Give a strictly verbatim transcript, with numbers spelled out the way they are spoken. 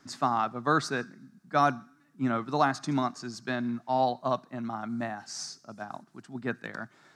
It's five, a verse that God, you know, over the last two months has been all up in my mess about, which we'll get there.